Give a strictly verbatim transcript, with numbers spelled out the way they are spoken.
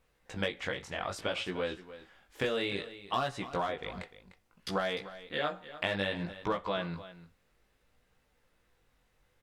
to make trades now, especially with Philly honestly thriving, right? Yeah. And then Brooklyn